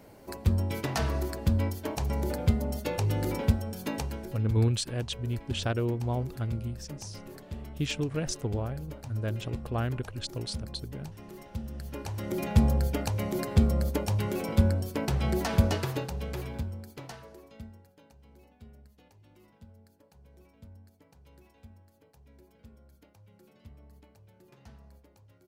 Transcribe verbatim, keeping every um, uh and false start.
When the moon's edge beneath the shadow of Mount Angises, he shall rest a while, and then shall climb the crystal steps again.